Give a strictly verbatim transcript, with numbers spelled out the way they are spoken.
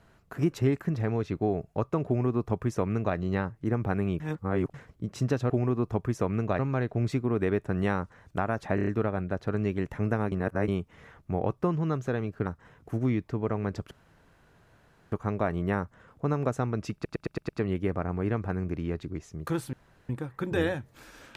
그게 제일 큰 잘못이고 어떤 공으로도 덮을 수 없는 거 아니냐 이런 반응이 아, 이 진짜 저 공으로도 덮을 수 없는 거 이런 말을 공식으로 내뱉었냐 나라 잘 돌아간다 저런 얘기를 당당하게 나다니 뭐 어떤 호남 사람이 그나 구구 유튜버랑만 접촉한 거 아니냐 호남 가서 한번 직접 직접 얘기해봐라 뭐 이런 반응들이 이어지고 있습니다. 그렇습니까? 근데 네.